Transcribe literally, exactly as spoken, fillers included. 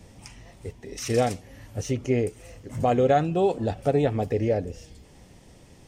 este, se dan. Así que valorando las pérdidas materiales.